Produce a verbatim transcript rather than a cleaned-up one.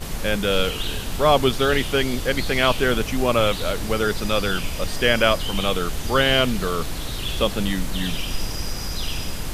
And uh, Rob, was there anything anything out there that you want to, uh, whether it's another a standout from another brand or something you you